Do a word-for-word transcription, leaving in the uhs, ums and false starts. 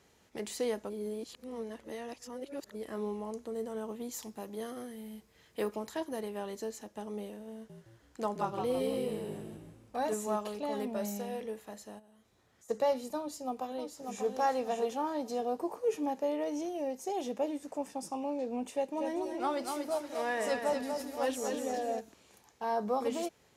Mais tu sais, il n'y a pas on a meilleur l'accent des meufs. À un moment donné dans leur vie, ils sont pas bien. Et, et au contraire, d'aller vers les autres, ça permet euh, d'en parler, euh, ouais, de voir qu'on n'est pas mais... seul face à... C'est pas évident aussi d'en parler. Je ne veux pas aller vers les gens et dire « Coucou, je m'appelle Elodie, euh, tu sais, j'ai pas du tout confiance en moi, mais bon, tu vas être mon amie. » Non, mais tu vois, c'est pas du tout facile à aborder.